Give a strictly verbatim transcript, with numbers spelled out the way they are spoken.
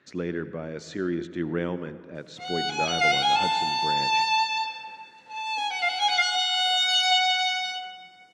later by a serious derailment at Spoyton Dival on the Hudson Branch.